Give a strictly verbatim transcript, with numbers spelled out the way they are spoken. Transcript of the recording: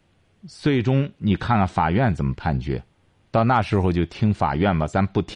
最终你看看法院怎么判决，到那时候就听法院吧，咱不听。